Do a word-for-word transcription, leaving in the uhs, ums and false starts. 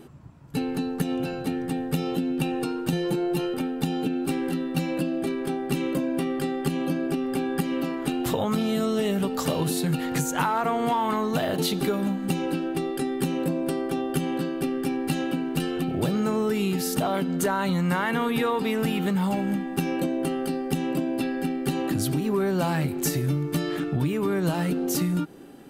Pull me a little closer, 'cause I don't wanna let you go. When the leaves start dying, I know you'll be leaving home. 'Cause we were like two, we were like two.